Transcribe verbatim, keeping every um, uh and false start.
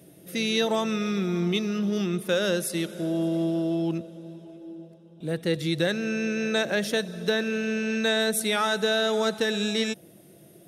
كثيرا منهم فاسقون لتجدن أشد الناس عداوة لله